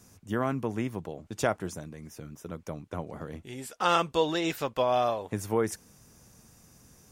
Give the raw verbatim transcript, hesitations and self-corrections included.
You're unbelievable. The chapter's ending soon, so don't don't, don't worry. He's unbelievable. His voice